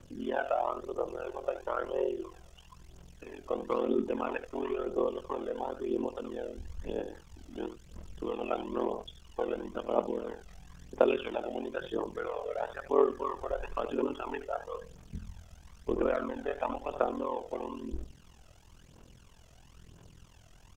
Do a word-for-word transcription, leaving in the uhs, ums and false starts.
y ya estaban tratando de contactarme ellos eh, con todo el tema del estudio, de todos los problemas que vimos también. Eh, yo tuve algunos problemitas para poder establecer la comunicación, pero gracias por, por, por el espacio que nos están brindando, porque realmente estamos pasando por un